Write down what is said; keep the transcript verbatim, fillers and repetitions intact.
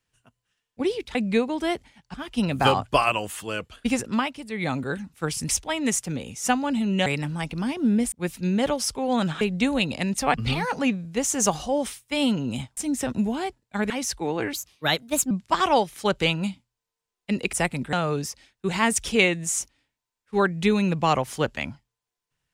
What are you? I Googled it. Talking about the bottle flip because my kids are younger. First, explain this to me. Someone who knows, and I'm like, am I miss with middle school and how they doing? And so mm-hmm. apparently, this is a whole thing. Seeing some what are the high schoolers? Right. This bottle flipping, and second grade knows who has kids who are doing the bottle flipping.